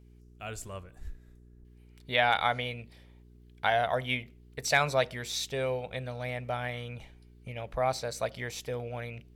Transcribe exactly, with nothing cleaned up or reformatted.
I just love it. Yeah, I mean, I, are you? It sounds like you're still in the land buying, you know, process. Like you're still wanting